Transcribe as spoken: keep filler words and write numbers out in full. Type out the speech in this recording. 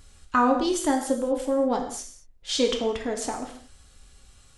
I'll be sensible for once, she told herself.